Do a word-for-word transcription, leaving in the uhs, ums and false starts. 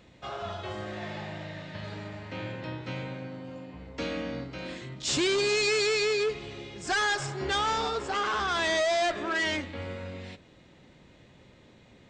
Jesus knows our every